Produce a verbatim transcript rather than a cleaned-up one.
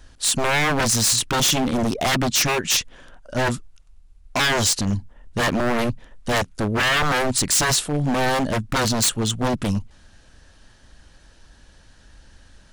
Small was the suspicion in the Abbey Church of Alliston that morning that the well-known successful man of business was weeping.